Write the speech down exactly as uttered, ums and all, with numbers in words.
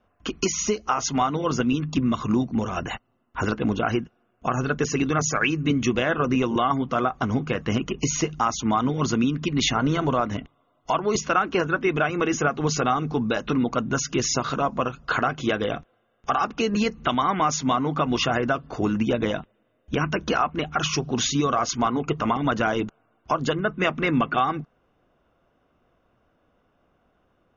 कि इससे आसमानों और जमीन की मखलूक मुराद है। हजरत मुजाहिद और हजरत सैयदना सईद बिन जुबैर रदियल्लाहु ताला अन्हु कहते हैं कि इससे आसमानों और जमीन की निशानियां मुराद हैं, और वो इस तरह के हजरत इब्राहिम अलैहिस्सलाम को बैतुल मुकद्दस के सखरा पर खड़ा किया गया और आपके लिए तमाम आसमानों का मुशाहिदा खोल दिया गया, यहाँ तक कि आपने अर्श व कुर्सी और आसमानों के तमाम अजायब और जन्नत में अपने मकाम